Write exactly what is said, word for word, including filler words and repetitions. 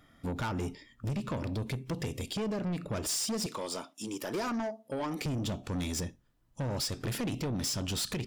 vocali. Vi ricordo che potete chiedermi qualsiasi cosa, in italiano o anche in giapponese, o se preferite un messaggio scritto.